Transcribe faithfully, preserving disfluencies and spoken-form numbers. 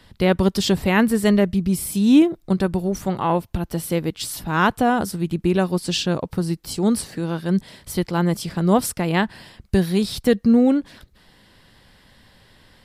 Der britische Fernsehsender B B C unter Berufung auf Pratasevichs Vater sowie die belarussische Oppositionsführerin Svetlana Tikhanovskaja berichtet nun,